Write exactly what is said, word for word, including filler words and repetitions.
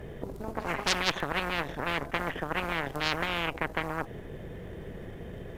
Nunca se tengo sobrinhos, tengo sobrinhos na América, tengo